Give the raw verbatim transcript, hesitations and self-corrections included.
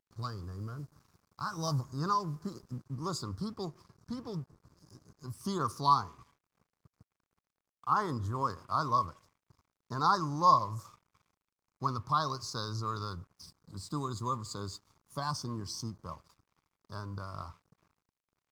plain, amen? I love, you know, listen, people, people fear flying. I enjoy it. I love it. And I love when the pilot says, or the, the stewardess, whoever says, fasten your seatbelt. And uh,